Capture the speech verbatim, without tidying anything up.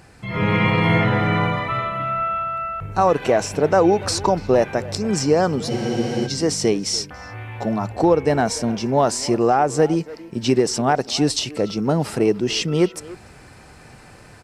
A orquestra da U X completa quinze anos em dois mil e dezesseis, com a coordenação de Moacir Lázari e direção artística de Manfredo Schmidt.